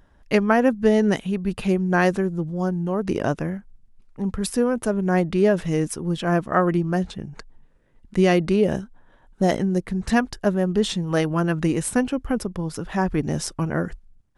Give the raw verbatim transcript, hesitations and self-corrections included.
It might have been that he became neither the one nor the other, in pursuance of an idea of his which I have already mentioned, the idea that in the contempt of ambition lay one of the essential principles of happiness on earth.